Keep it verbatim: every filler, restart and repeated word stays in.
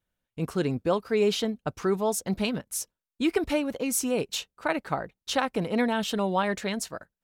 including bill creation, approvals, and payments. You can pay with A C H, credit card, check, and international wire transfer.